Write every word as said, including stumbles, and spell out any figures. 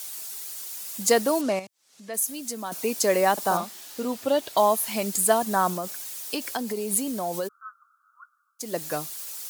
ਜਦੋਂ ਮੈਂ ਦਸਵੀਂ ਜਮਾਤੇ ਚੜ੍ਹਿਆ ਤਾਂ ਰੂਪਰਟ ਆਫ ਹੈਂਟਜ਼ਾਂ ਨਾਮਕ ਇੱਕ ਅੰਗਰੇਜ਼ੀ ਨਾਵਲ 'ਚ ਲੱਗਾ।